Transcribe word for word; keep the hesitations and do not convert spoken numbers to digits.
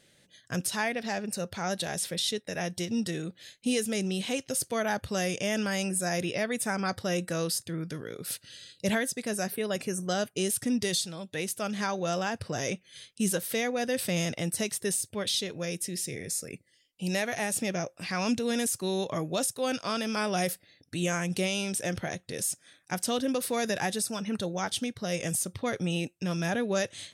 I'm tired of having to apologize for shit that I didn't do. He has made me hate the sport I play, and my anxiety every time I play goes through the roof. It hurts because I feel like his love is conditional based on how well I play. He's a fair weather fan and takes this sport shit way too seriously. He never asks me about how I'm doing in school or what's going on in my life beyond games and practice. I've told him before that I just want him to watch me play and support me no matter what,